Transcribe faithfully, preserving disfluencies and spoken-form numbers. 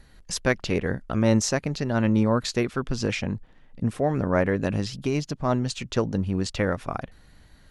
A spectator, a man second to none in New York State for position, informed the writer that as he gazed upon Mister Tilden he was terrified.